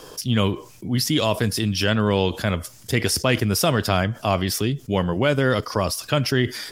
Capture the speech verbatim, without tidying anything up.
you know, we see offense in general kind of take a spike in the summertime, obviously warmer weather across the country.